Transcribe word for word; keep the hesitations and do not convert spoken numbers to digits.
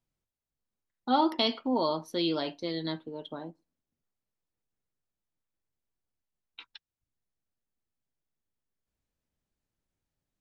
Oh, okay, cool. So you liked it enough to go twice?